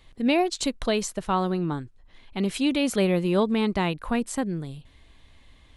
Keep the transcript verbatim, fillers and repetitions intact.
The marriage took place the following month, and a few days later the old man died quite suddenly.